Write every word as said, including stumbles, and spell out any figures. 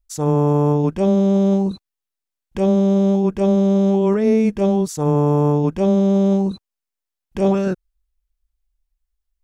so do, do, do, re, do, so do, do it.